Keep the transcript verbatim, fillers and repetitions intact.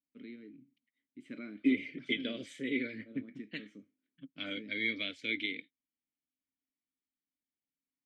arriba y, y cerraba. Y, y todo seco. Era muy chistoso. A, sí. a mí me pasó que